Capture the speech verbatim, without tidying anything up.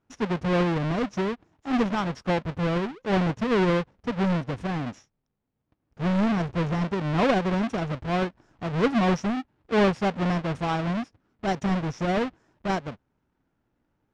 investigatory in nature and is not exculpatory or material to Green's defense. Green has presented no evidence as a part of his motion or supplemental filings that tend to show that the